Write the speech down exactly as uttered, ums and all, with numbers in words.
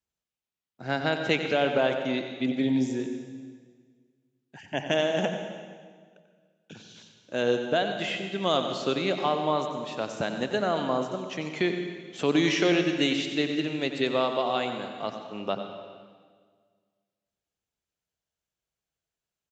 Tekrar belki birbirimizi Eee, ben düşündüm abi bu soruyu, almazdım şahsen. Neden almazdım? Çünkü soruyu şöyle de değiştirebilirim ve cevabı aynı aslında.